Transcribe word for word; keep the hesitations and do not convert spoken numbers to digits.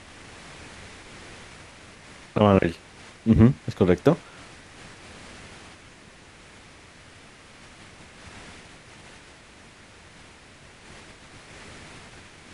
Manuel. Ujú, ¿es correcto?